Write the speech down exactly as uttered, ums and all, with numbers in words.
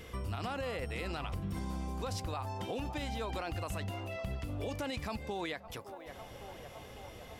ななゼロゼロなな。詳しくはホームページをご覧ください。大谷漢方薬局。